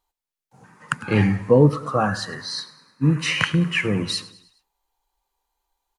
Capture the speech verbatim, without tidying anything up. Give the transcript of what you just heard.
In both classes, each heat race